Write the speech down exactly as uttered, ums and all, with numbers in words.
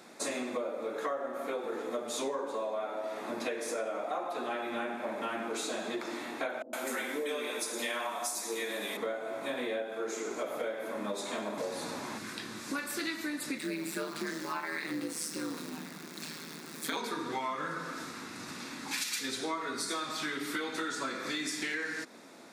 But the carbon filter absorbs all that and takes that out up to ninety-nine point nine percent. You'd have to drink millions of gallons to get any, any adverse effect from those chemicals. What's the difference between filtered water and distilled water? Filtered water is water that's gone through filters like these here.